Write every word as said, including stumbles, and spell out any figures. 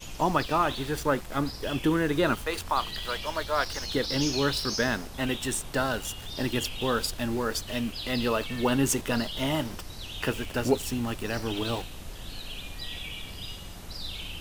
oh my God, you just like, I'm I'm doing it again. I'm face popping. It's like, oh my God, can it get any worse for Ben? And it just does. And it gets worse and worse. And, and you're like, when is it going to end? Because it doesn't what? seem like it ever will.